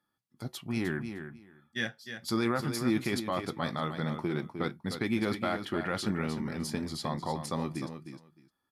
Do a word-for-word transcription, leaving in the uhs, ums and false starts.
That's weird. That's weird. Yeah, yeah. So they reference so they the U K spot, spot that might not have been included, included but Miss Piggy goes back to her dressing room and sings a song called Some of These.